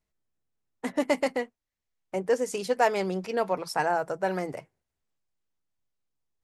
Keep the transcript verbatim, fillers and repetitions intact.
Entonces sí, yo también me inclino por lo salado, totalmente.